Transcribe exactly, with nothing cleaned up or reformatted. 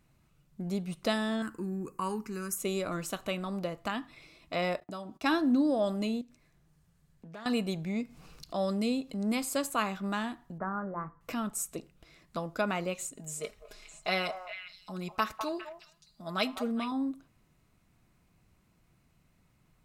débutants ou autres, là, c'est un certain nombre de temps. Euh, donc, quand nous, on est dans les débuts, on est nécessairement dans la quantité. Donc, comme Alex disait, euh, on est partout, on aide tout le monde.